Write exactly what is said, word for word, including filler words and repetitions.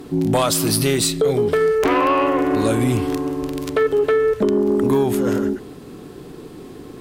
Баста здесь. Оу. Лови. Гуф.